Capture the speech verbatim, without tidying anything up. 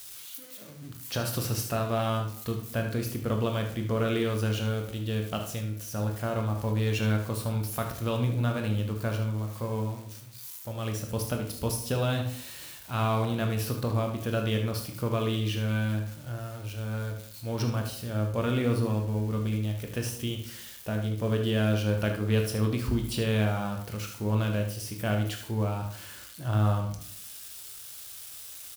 často sa stáva to, tento istý problém aj pri borelióze, že príde pacient za lekárom a povie, že ako som fakt veľmi unavený, nedokážem ako pomaly sa postaviť z postele a oni namiesto toho, aby teda diagnostikovali, že, že môžu mať boreliózu alebo urobili nejaké testy, tak im povedia, že tak viacej oddychujte a trošku oné, dajte si kávičku a, a